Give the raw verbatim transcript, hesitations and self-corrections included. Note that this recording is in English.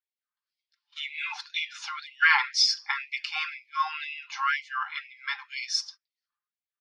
He moved in through the ranks and became a well-known driver in the Midwest.